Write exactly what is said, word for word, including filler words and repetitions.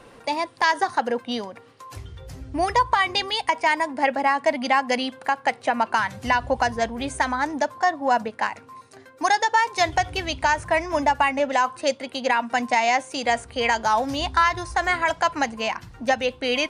हैं ताज़ा खबरों की ओर। मोंडा पांडे में अचानक भरभरा कर गिरा गरीब का कच्चा मकान, लाखों का जरूरी सामान दबकर हुआ बेकार। मुरादाबाद जनपद के विकासखंड मुंडा पांडे ब्लॉक क्षेत्र की ग्राम पंचायत सीरसखेड़ा गांव में आज उस समय हड़कंप मच गया जब एक पीड़ित